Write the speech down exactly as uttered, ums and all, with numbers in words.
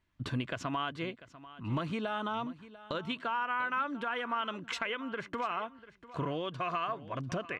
आधुनिकसमाजे महिलानाम् अधिकाराणां जायमानं क्षयं दृष्ट्वा क्रोधः वर्धते।